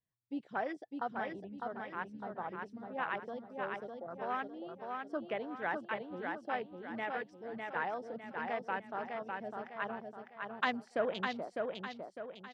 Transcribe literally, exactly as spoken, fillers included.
Because, because of my eating disorder, my, past, my body dysmorphia, I feel like clothes look horrible on me. So getting dressed, getting dressed, so I never explored style. So if you think I bad style, I bad style. I don't, I don't. I'm so anxious. I'm so anxious. I'm so anxious.